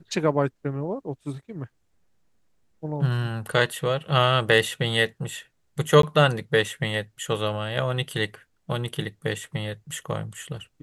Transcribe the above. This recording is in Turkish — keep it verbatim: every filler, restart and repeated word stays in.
Kaç gigabayt RAM'i var? otuz iki mi? on altı. Hmm, kaç var? Aa, beş bin yetmiş. Bu çok dandik beş bin yetmiş o zaman ya. on ikilik. on ikilik beş bin yetmiş koymuşlar.